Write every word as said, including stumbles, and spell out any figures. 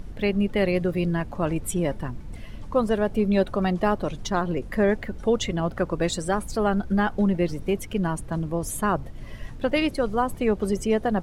предните редови на коалицијата. Конзервативниот коментатор Чарли Кирк почина откако беше застрелан на универзитетски настан во САД. Пратеници од власта и опозицијата на